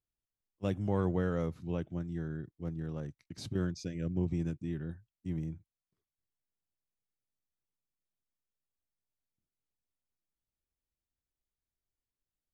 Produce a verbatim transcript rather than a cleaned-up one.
like more aware of like when you're when you're like experiencing a movie in the theater, you mean?